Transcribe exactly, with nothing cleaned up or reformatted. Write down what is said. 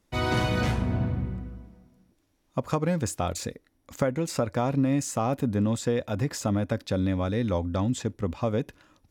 अब खबरें विस्तार से। फेडरल सरकार ने सात दिनों से अधिक समय तक चलने वाले लॉकडाउन से प्रभावित